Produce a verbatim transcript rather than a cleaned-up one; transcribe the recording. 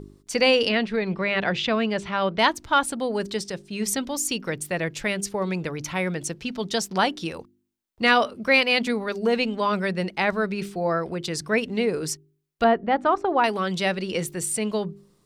Today, Andrew and Grant are showing us how that's possible with just a few simple secrets that are transforming the retirements of people just like you. Now, Grant and Andrew were living longer than ever before, which is great news, but that's also why longevity is the single